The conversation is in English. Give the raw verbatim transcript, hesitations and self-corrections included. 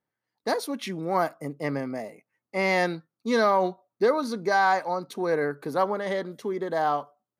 That's what you want in M M A. And, you know, there was a guy on Twitter, because I went ahead and tweeted out